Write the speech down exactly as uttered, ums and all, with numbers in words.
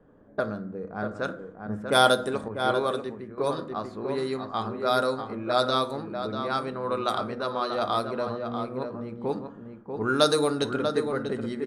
Answer നിസ്കാരത്തിൽ ഖുശൂ വർദ്ധിപ്പിക്കും, അസൂയയും അഹങ്കാരവും ഇല്ലാതാകും, ദുനിയാവിനോടുള്ള അമിതമായ ആഗ്രഹം നീക്കും, ഉള്ളത് കൊണ്ട് തൃപ്തിപ്പെട്ട് ജീവിക്കും.